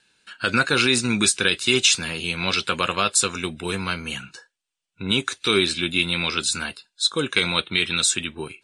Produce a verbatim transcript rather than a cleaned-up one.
Однако жизнь быстротечна и может оборваться в любой момент. Никто из людей не может знать, сколько ему отмерено судьбой.